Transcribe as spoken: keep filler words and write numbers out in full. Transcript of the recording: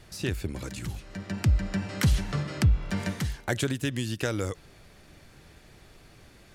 C F M Radio. Actualité musicale